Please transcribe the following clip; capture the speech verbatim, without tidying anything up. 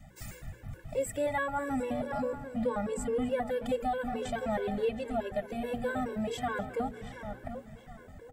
इसके अलावा हमें दुआ में ज़रूर याद रखेगा, हमेशा हमारे लिए भी दुआ करते रहेगा, हमेशा आपको